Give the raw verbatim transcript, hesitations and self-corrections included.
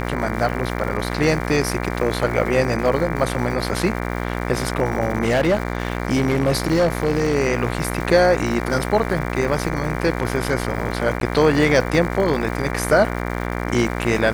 que mandarlos para los clientes y que todo salga bien, en orden, más o menos así. Esa es como mi área. Y mi maestría fue de logística y transporte, que básicamente pues es eso, o sea, que todo llegue a tiempo donde tiene que estar y que la